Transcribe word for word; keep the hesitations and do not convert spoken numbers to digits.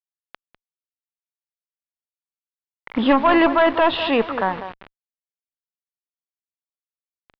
Его либо это ошибка.